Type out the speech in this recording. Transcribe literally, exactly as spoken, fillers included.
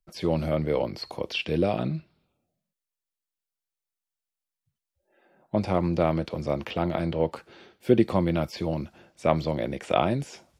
hören wir uns kurz Stille an und haben damit unseren Klangeindruck für die Kombination Samsung N X eins